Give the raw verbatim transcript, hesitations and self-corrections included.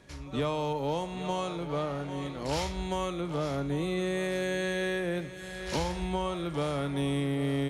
يا أم البنين أم البنين أم البنين